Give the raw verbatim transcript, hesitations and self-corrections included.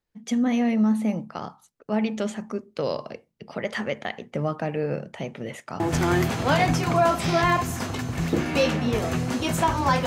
めっちゃ迷いませんか？割とサクッとこれ食べたいってわかるタイプですか？ One and two world collapse, big deal. You get something like